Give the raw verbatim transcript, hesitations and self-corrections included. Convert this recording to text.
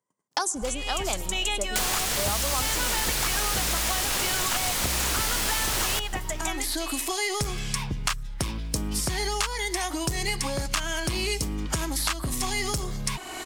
Elsie doesn't own any, so he, they all belong to me. I'm a sucker for you. Say the word and I'll go anywhere blindly. I'm a sucker for you.